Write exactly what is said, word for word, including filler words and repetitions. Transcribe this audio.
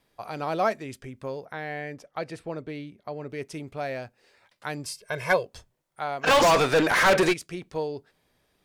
and I like these people, and I just want to be I want to be a team player and and help um, rather than how do these people